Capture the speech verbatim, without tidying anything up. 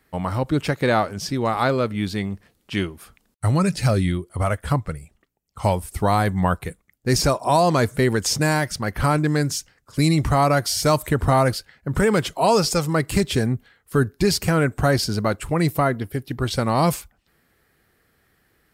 I hope you'll check it out and see why I love using Joovv. I want to tell you about a company called Thrive Market. They sell all my favorite snacks, my condiments, cleaning products, self-care products, and pretty much all the stuff in my kitchen for discounted prices, about twenty-five to fifty percent off.